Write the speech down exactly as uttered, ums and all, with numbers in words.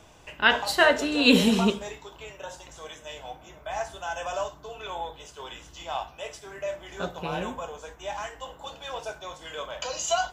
अच्छा जी, मेरी खुद की इंटरेस्टिंग स्टोरीज नहीं होंगी, मैं सुनाने वाला हूँ तुम लोगों की स्टोरीज। जी हाँ, नेक्स्ट स्टोरी टाइम वीडियो तुम्हारे ऊपर हो सकती है एंड तुम खुद भी हो सकते हो उस वीडियो में।